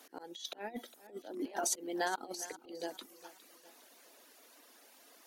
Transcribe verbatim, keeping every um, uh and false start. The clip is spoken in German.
Anstalt und am Lehrerseminar ausgebildet.